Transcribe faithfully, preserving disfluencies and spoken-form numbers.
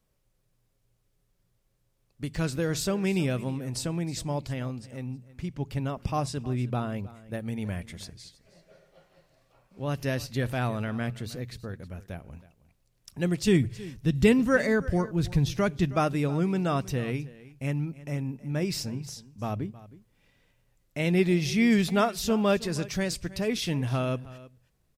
Because there are so many of them in so many small towns, and people cannot possibly be buying that many mattresses. We'll have to ask Jeff Allen, our mattress expert, about that one. Number two, the Denver airport was constructed by the Illuminati and, and Masons, Bobby, and it is used not so much as a transportation hub,